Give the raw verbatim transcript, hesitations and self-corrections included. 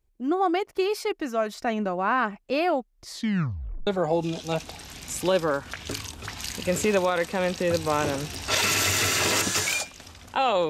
No momento que este episódio está indo ao ar, eu... Sliver holding it left. Sliver. You can see the water coming through the bottom. Oh.